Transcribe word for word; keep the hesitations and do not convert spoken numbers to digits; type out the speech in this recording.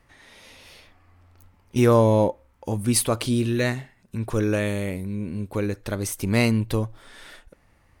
Io ho visto Achille in quelle, in quel travestimento,